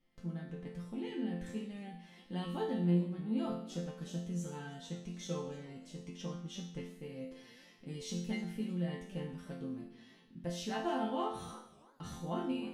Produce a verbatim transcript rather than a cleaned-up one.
תמונה בבית החולים, להתחיל לעבוד על מיומנויות של בקשת עזרה, של תקשורת, של תקשורת משתפת, של כן אפילו לעדכן וכדומה. בשלב הארוך, הכרוני,